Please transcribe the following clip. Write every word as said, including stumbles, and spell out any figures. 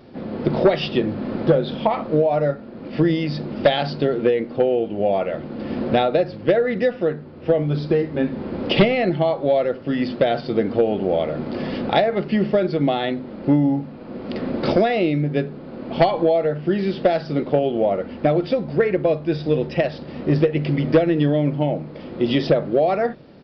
The question, does hot water freeze faster than cold water? Now that's very different from the statement, can hot water freeze faster than cold water? I have a few friends of mine who claim that hot water freezes faster than cold water. Now what's so great about this little test is that it can be done in your own home. You just have water,